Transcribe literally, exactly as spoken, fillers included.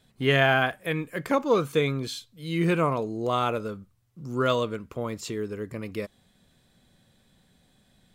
Yeah, and a couple of things, you hit on a lot of the relevant points here that are going to get